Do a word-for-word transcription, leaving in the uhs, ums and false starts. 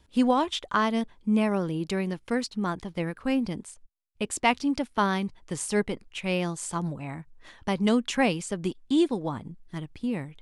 He watched Ida narrowly during the first month of their acquaintance, expecting to find the serpent trail somewhere, but no trace of the evil one had appeared.